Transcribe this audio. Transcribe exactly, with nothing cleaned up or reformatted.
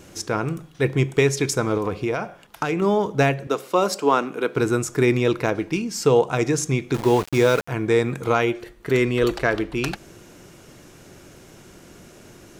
It's done. Let me paste it somewhere over here. I know that the first one represents cranial cavity, so I just need to go here and then write cranial cavity.